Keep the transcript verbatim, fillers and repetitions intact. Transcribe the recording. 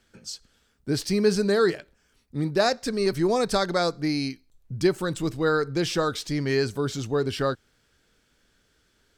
This team isn't there yet. I mean, that to me, if you want to talk about the difference with where this Sharks team is versus where the Sharks